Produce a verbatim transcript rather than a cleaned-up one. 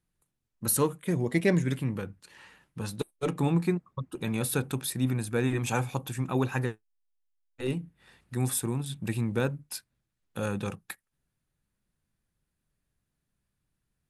بس هو كده هو كده كده مش بريكنج باد. بس دارك ممكن احطه يعني يسطا التوب ثلاثة بالنسبه لي، مش عارف احط فيهم اول حاجه ايه. جيم اوف ثرونز، بريكنج باد، آه دارك.